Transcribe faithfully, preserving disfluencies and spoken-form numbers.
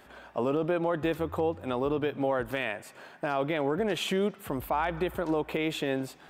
a little bit more difficult and a little bit more advanced. Now again, we're gonna shoot from five different locations